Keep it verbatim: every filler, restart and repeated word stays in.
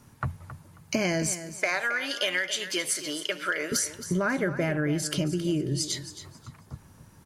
As battery energy density improves, lighter batteries can be used.